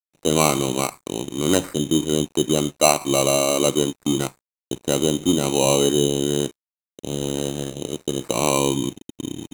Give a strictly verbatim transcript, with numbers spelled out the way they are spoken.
mano, ma non è semplicemente piantarla la, la piantina, perché la piantina può avere, eh, che ne so,